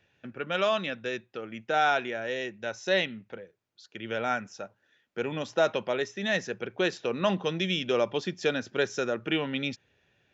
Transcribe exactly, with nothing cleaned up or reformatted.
Sempre Meloni ha detto: l'Italia è da sempre, scrive l'Ansa, per uno Stato palestinese, per questo non condivido la posizione espressa dal primo ministro